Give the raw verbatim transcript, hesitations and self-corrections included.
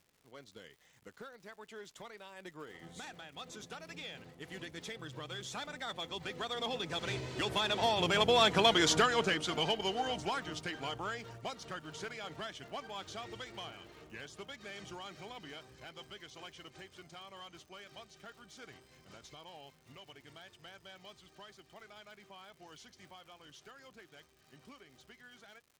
Wednesday. The current temperature is twenty-nine degrees. Madman Months has done it again. If you dig the Chambers Brothers, Simon and Garfunkel, Big Brother and the Holding Company, you'll find them all available on Columbia Stereo Tapes in the home of the world's largest tape library, Months Cartridge City on Gratiot, one block south of eight mile. Yes, the big names are on Columbia, and the biggest selection of tapes in town are on display at Months Cartridge City. And that's not all. Nobody can match Madman Months' price of twenty-nine ninety-five for a sixty-five dollar stereo tape deck, including speakers and...